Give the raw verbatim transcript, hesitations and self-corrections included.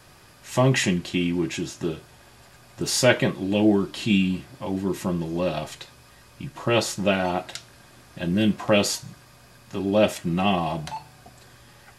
function key, which is the the second lower key over from the left. You press that and then press the left knob,